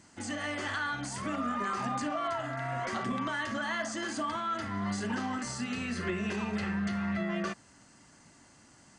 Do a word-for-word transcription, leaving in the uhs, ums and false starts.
Today I'm spilling out the door. I put my glasses on so no one sees me.